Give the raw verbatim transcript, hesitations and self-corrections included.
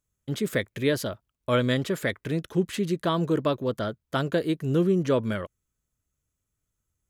तांची फॅक्टरी आसा, अळम्यांच्या फॅक्टरींत खुबशीं जीं काम करपाक वतात, तांकां एक नवीन जॉब मेळ्ळो.